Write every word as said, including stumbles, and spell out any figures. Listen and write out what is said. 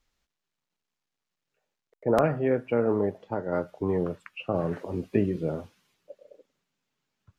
Can I hear Jeremy Taggart's newest chant on Deezer?